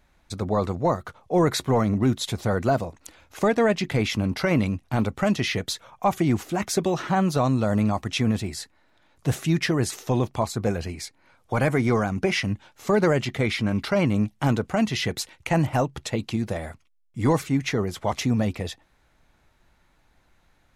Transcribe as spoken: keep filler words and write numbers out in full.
to the world of work or exploring routes to third level, further education and training and apprenticeships offer you flexible hands-on learning opportunities. The future is full of possibilities. Whatever your ambition, further education and training and apprenticeships can help take you there. Your future is what you make it.